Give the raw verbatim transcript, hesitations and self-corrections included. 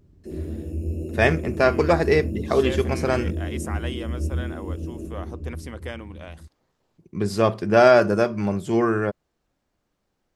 فاهم انت، كل واحد ايه مش بيحاول شايف يشوف ان مثلا. اقيس عليا مثلا، او اشوف احط نفسي مكانه من الاخر. بالظبط، ده ده ده بمنظور